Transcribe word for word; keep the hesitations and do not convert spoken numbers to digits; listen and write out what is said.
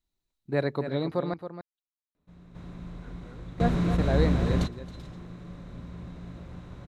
de recopilar la información y se la vende.